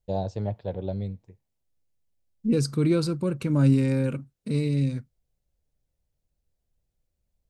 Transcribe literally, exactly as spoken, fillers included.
Ya se me aclaró la mente. Y es curioso porque Mayer, eh,